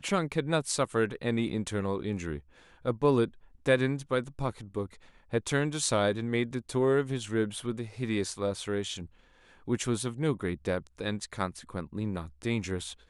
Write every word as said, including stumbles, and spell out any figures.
trunk had not suffered any internal injury. A bullet, deadened by the pocketbook, had turned aside and made the tour of his ribs with a hideous laceration, which was of no great depth and consequently not dangerous.